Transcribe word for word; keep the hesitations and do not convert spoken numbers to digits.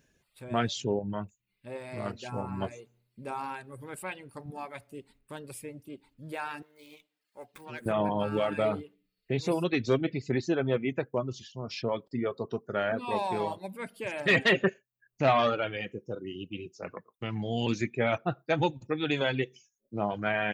Ma Cioè, insomma, ma eh, insomma. dai, dai, ma come fai a non commuoverti quando senti gli anni? Oppure come No, guarda, mai? Come penso uno si- dei giorni più felici della mia vita è quando si sono sciolti gli otto otto tre, No, proprio. ma perché? No, veramente terribili, cioè, proprio come musica, siamo proprio a livelli. No, a me